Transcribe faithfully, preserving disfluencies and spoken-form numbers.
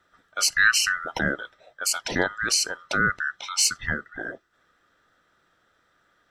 as he is soon regarded as a timeless and enduring classic hardware.